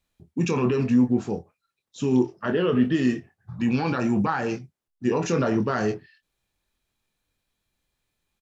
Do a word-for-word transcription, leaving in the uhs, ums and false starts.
Which one of them do you go for? So at the end of the day, the one that you buy, the option that you buy,